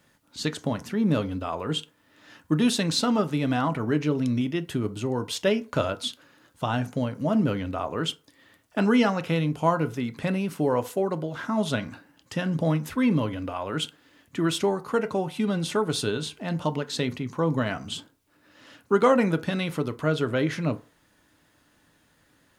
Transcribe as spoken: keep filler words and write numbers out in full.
six point three million dollars, reducing some of the amount originally needed to absorb state cuts, five point one million dollars, and reallocating part of the penny for affordable housing, ten point three million dollars, to restore critical human services and public safety programs. Regarding the penny for the preservation of